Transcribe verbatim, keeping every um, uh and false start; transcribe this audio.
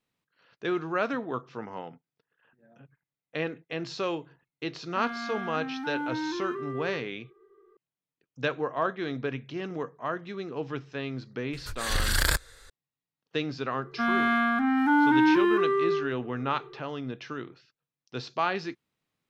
They would rather work from home. Yeah. And and so it's not so much that a certain way that we're arguing, but again, we're arguing over things based on things that aren't true. So the children of Israel were not telling the truth. The spies